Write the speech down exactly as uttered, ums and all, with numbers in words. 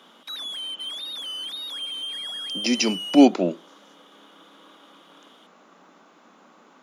детям попу